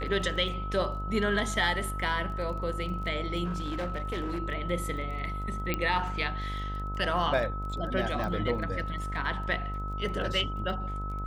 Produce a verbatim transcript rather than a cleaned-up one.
l'ho già detto, di non lasciare scarpe o cose in pelle in giro, perché lui prende e se le, se le graffia. Però Beh, l'altro giorno gli ha graffiato le scarpe, io te l'ho eh detto. Sì.